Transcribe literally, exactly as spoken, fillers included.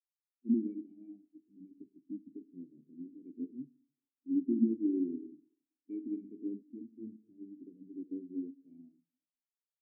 un lugar daba estos elementos específicos como para tener de recuerdo. Y yo te diría que prácticamente todo el tiempo uno está ahí tratando de todo, está